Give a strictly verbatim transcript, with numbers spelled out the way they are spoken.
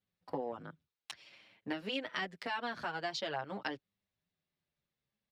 קורונה. נבין עד כמה החרדה שלנו על